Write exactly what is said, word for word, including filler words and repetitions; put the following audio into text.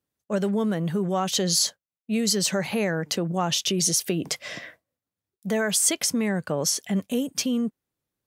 or the woman who washes, uses her hair to wash Jesus' feet. There are six miracles and eighteen